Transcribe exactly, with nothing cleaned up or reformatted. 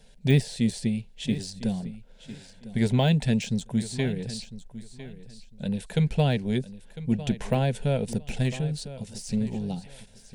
This, you see, she has done, because my intentions grew serious, and if complied with, would deprive her of the pleasures of a single life.